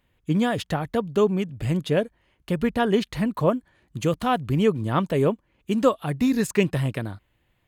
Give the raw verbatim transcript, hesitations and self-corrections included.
ᱤᱧᱟᱹᱜ ᱥᱴᱟᱨᱴᱟᱯ ᱫᱚ ᱢᱤᱫ ᱵᱷᱮᱱᱪᱟᱨ ᱠᱮᱯᱤᱴᱟᱞᱤᱥᱴ ᱴᱷᱮᱱ ᱠᱷᱚᱱ ᱡᱚᱛᱷᱟᱛ ᱵᱤᱱᱤᱭᱳᱜ ᱧᱟᱢ ᱛᱟᱭᱚᱢ ᱤᱧ ᱫᱚ ᱟᱹᱰᱤ ᱨᱟᱹᱥᱠᱟᱹᱧ ᱛᱟᱦᱮᱸ ᱠᱟᱱᱟ ᱾